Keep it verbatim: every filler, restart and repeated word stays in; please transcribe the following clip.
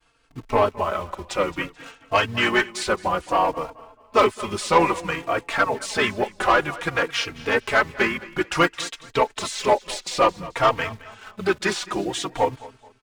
replied my uncle Toby. I knew it, said my father, though for the soul of me I cannot see what kind of connection there can be betwixt Doctor Slop's sudden coming and a discourse upon